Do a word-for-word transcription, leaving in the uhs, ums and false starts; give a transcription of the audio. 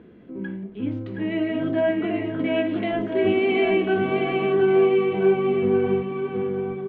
Ist für dein glückliches Leben